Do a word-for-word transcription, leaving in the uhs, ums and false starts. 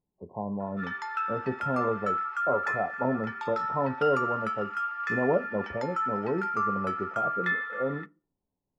the timeline, and, and it just kind of was like, oh crap moments. But Colin Farrell's the one that's like, you know what? No panic, no worries. We're gonna make this happen, and